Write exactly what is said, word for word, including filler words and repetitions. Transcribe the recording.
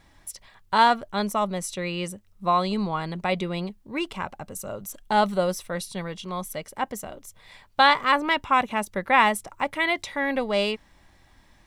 of Unsolved Mysteries Volume one by doing recap episodes of those first and original six episodes. But as my podcast progressed, I kind of turned away